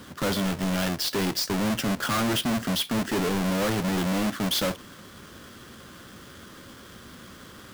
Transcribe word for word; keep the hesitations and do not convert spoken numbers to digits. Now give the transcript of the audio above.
President of the United States. The one-term congressman from Springfield, Illinois, had made a name for himself